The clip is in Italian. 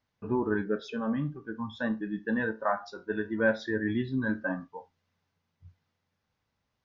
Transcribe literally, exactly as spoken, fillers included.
Produrre il versionamento che consente di tenere traccia delle diverse release nel tempo.